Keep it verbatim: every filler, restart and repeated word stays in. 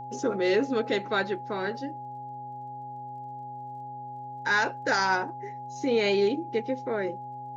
Isso mesmo, quem pode, pode. Ah, tá. Sim, aí, o que que foi?